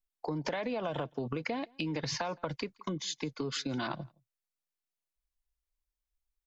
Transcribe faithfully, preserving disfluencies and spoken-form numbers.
Contrari a la República, ingressà al Partit Constitucional.